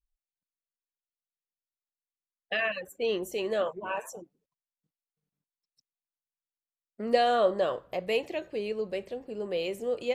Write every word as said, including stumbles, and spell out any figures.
Ah, sim, sim, não, lá sim. Não, não, é bem tranquilo, bem tranquilo mesmo. E